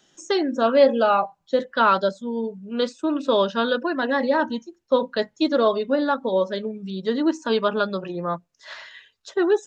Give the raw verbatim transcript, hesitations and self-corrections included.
senza averla cercata su nessun social, poi magari apri TikTok e ti trovi quella cosa in un video di cui stavi parlando prima. Cioè, questo